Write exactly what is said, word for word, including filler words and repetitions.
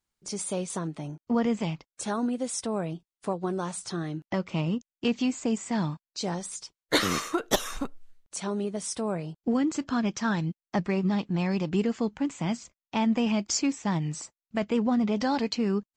To say something. What is it? Tell me the story, for one last time. Okay, if you say so. Just tell me the story. Once upon a time, a brave knight married a beautiful princess, and they had two sons, but they wanted a daughter too,